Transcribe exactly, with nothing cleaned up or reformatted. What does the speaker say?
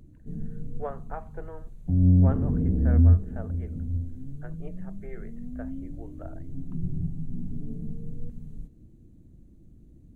One afternoon, one of his servants fell ill, and it appeared that he would die.